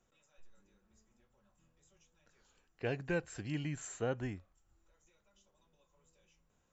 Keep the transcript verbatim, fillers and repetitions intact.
когда цвели сады